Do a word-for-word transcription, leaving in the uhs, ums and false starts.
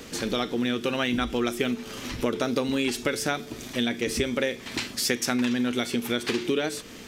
En toda la comunidad autónoma hay una población, por tanto, muy dispersa, en la que siempre se echan de menos las infraestructuras.